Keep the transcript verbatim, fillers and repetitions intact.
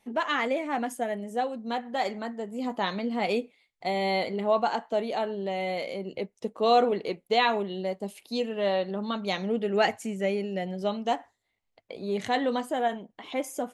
بقى عليها مثلا نزود مادة، المادة دي هتعملها ايه؟ آه اللي هو بقى الطريقة ال- الابتكار والإبداع والتفكير، آه، اللي هم بيعملوه دلوقتي زي النظام ده، يخلوا مثلا حصة